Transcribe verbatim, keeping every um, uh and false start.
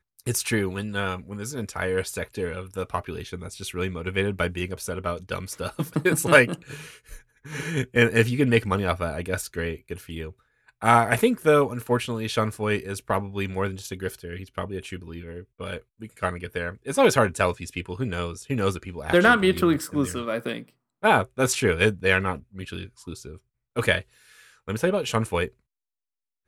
It's true when, uh, when there's an entire sector of the population that's just really motivated by being upset about dumb stuff. It's like, and if you can make money off that, I guess great, good for you. Uh, I think though, unfortunately, Sean Foyt is probably more than just a grifter. He's probably a true believer, but we can kind of get there. It's always hard to tell with these people. Who knows? Who knows what people actually They're not mutually exclusive, I think. Ah, that's true. It, they are not mutually exclusive. Okay, let me tell you about Sean Foyt.